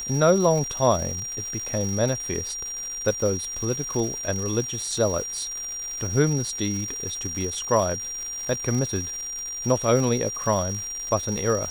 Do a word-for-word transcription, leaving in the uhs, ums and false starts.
In no long time it became manifest that those political and religious zealots to whom this deed is to be ascribed had committed not only a crime but an error.